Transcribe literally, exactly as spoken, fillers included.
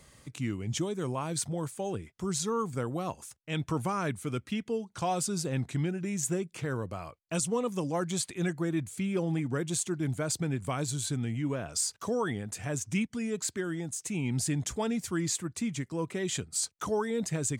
you enjoy their lives more fully, preserve their wealth, and provide for the people, causes, and communities they care about. As one of the largest integrated fee-only registered investment advisors in the U S, Corient has deeply experienced teams in twenty-three strategic locations. Corient has